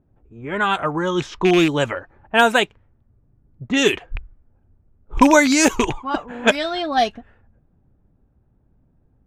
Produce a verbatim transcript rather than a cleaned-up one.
you're not a really schooly liver. And I was like, dude, who are you? What really, like,